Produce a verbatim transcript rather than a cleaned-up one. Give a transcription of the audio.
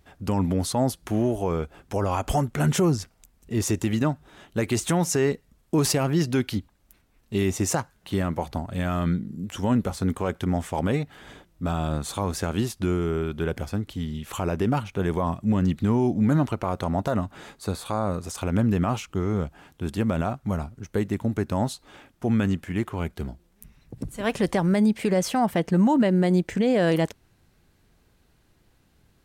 dans le bon sens pour, euh, pour leur apprendre plein de choses. Et c'est évident. La question, c'est au service de qui ? Et c'est ça qui est important. Et un, souvent, une personne correctement formée ben, sera au service de, de la personne qui fera la démarche d'aller voir un, ou un hypno ou même un préparateur mental. Hein. Ça sera, ça sera la même démarche que de se dire, ben là, voilà, je paye des compétences pour me manipuler correctement. C'est vrai que le terme manipulation, en fait, le mot même manipuler, euh, il a